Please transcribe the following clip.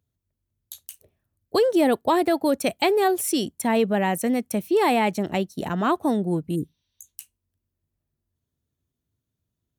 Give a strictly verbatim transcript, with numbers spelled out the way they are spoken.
Ƙungiyar ƙwadago ta N L C ta yi barazanar tafiya yajin aiki a makon gobe.